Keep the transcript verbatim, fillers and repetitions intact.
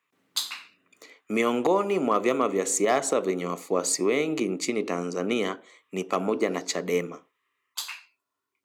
Miongoni mwa vyama vya siasa vyenye wafuasi wengi nchini Tanzania ni pamoja na Chadema.